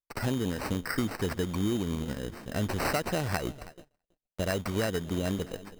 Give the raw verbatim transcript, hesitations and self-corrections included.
tenderness increased as they grew in years, and to such a height that I dreaded the end of it.